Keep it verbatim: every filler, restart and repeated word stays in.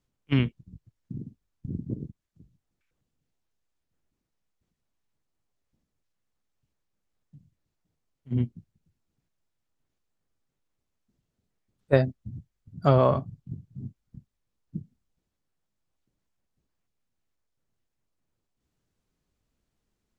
امم. امم. فاهم. اه.